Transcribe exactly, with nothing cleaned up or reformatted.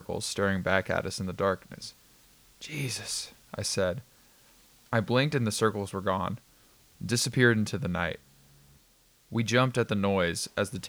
staring back at us in the darkness. Jesus, I said. I blinked and the circles were gone, disappeared into the night. We jumped at the noise as the